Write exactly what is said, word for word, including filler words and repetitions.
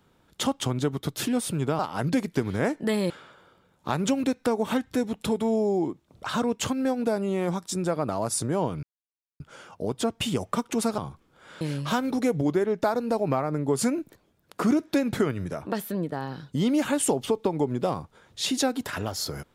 첫 전제부터 틀렸습니다. 안 되기 때문에. 네. 안정됐다고 할 때부터도 하루 천 명 단위의 확진자가 나왔으면 어차피 역학조사가 네. 한국의 모델을 따른다고 말하는 것은 그릇된 표현입니다. 맞습니다. 이미 할 수 없었던 겁니다. 시작이 달랐어요.